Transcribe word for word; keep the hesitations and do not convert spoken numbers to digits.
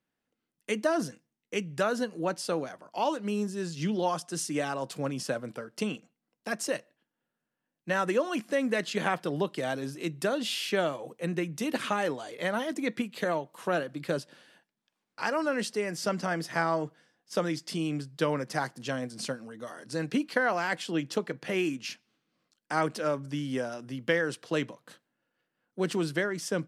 It doesn't. It doesn't whatsoever. All it means is you lost to Seattle twenty-seven thirteen. That's it. Now, the only thing that you have to look at is it does show, and they did highlight, and I have to give Pete Carroll credit because I don't understand sometimes how some of these teams don't attack the Giants in certain regards. And Pete Carroll actually took a page out of the uh, the Bears playbook, which was very simple.